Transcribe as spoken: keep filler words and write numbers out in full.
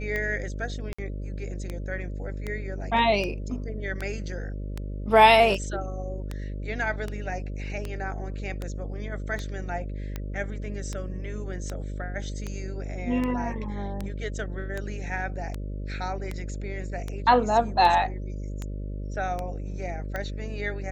year, especially when you you get into your third and fourth year, you're like right. deep in your major. Right. And so you're not really like hanging out on campus. But when you're a freshman, like everything is so new and so fresh to you, and yeah. like you get to really have that college experience, that H B C U I love that. Experience. So yeah, freshman year we had